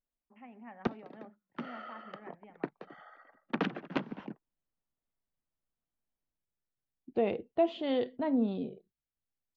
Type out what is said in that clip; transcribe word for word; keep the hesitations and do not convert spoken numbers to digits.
看一看，然后有没有新的发题的软件嘛？对，但是那你